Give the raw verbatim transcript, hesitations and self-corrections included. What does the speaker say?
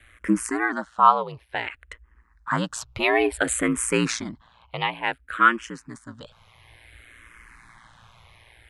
Consider the following fact. I experience a sensation and I have consciousness of it.